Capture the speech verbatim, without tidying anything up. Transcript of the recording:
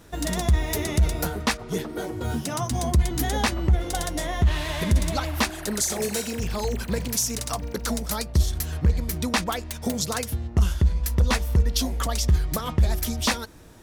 Y'all gon' remember my name. The new life in my soul, making me whole, making me sit up at cool heights, making me do right. Whose life? Uh, the life of the true Christ. My path keeps shining.